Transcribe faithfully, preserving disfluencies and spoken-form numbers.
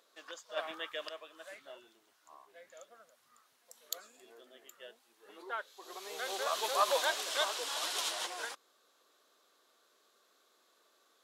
Just starting में camera पकड़ना signal ले लूंगा। हां राइट आओ थोड़ा सा करने की क्या चीज है स्टार्ट पकड़ना ही भागो भागो